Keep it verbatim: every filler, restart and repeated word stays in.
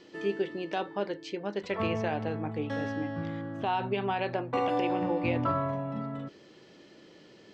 थी कुछ नहीं था, बहुत अच्छी बहुत अच्छा टेस्ट आ रहा था मकई का। इसमें साग भी हमारा दम पे तकरीबन हो गया था।